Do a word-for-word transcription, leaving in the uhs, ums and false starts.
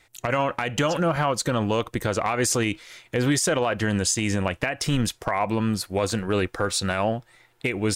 I don't I don't know how it's going to look, because obviously, as we said a lot during the season, like that team's problems wasn't really personnel. It was